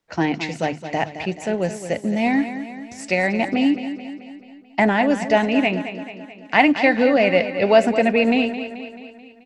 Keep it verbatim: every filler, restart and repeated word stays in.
client, she's like, that pizza was sitting there staring at me and I was done eating. I didn't care who ate it. It wasn't going to be me.